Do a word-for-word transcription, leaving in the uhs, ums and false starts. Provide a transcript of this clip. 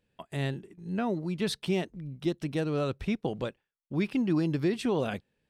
And no, we just can't get together with other people, but we can do individual activities.